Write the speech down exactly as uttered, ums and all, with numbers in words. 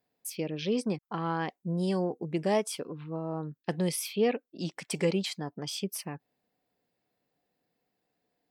сферы жизни, а не убегать в одну из сфер и категорично относиться